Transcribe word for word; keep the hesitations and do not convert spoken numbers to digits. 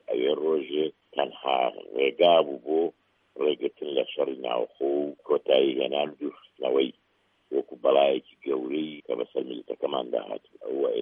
ئەوێ ڕۆژێک تەنها ڕێگا بوو بۆ ڕێگەتن لە شەڕی ناوخۆ و کۆتایی هێنان دووشتنەوەی وەکو بەڵایەکی گەورەی کە بەسەر میلەتەکەمان داهات.